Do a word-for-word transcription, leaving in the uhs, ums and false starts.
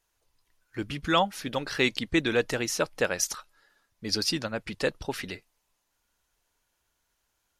Le biplan fut donc rééquipé de l'atterrisseur terrestre, mais aussi d'un appuie-tête profilé.